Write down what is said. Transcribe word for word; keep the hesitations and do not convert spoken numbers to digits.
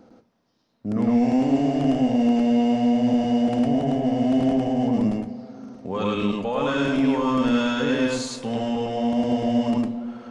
نون والقلم وما يسطرون